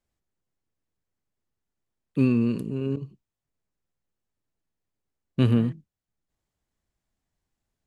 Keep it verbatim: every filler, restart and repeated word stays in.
Mm, ujú.